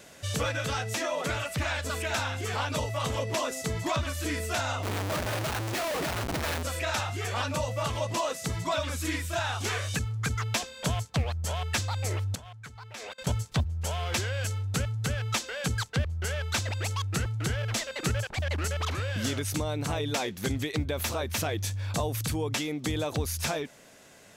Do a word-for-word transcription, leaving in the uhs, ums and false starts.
Föderation, hör das kalte Ska, Hannover robust, Grumble Caesar. Föderation, hör das Ska, Hannover robust, Grumble Caesar. Jedes Mal ein Highlight, wenn wir in der Freizeit auf Tour gehen, Belarus teilt.